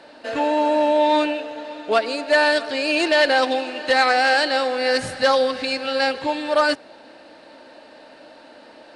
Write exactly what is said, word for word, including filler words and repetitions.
وإذا قيل لهم تعالوا يستغفر لكم رسول